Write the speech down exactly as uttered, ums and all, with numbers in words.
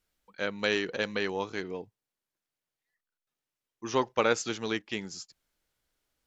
é meio, é meio horrível. O jogo parece dois mil e quinze.